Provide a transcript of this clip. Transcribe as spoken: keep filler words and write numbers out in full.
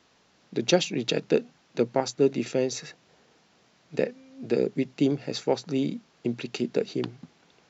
the judge rejected the pastor's defence that the victim has falsely implicated him